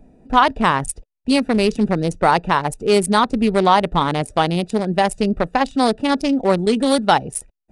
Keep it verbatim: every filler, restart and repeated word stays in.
Podcast. The information from this broadcast is not to be relied upon as financial, investing, professional, accounting, or legal advice.